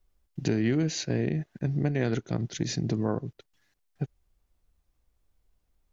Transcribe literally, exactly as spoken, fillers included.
The U S A and many other countries in the world have